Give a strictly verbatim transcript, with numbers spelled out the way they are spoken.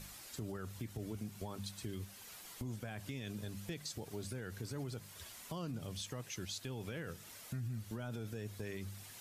to where people wouldn't want to move back in and fix what was there, because there was a ton of structure still there. Mm-hmm. Rather, they, they